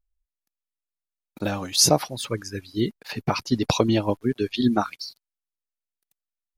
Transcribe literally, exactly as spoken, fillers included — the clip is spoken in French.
La rue Saint-François-Xavier fait partie des premières rues de Ville-Marie.